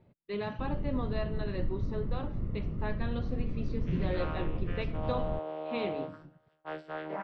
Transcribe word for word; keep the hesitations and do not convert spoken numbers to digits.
De la parte moderna de Düsseldorf destacan los edificios del arquitecto Gehry.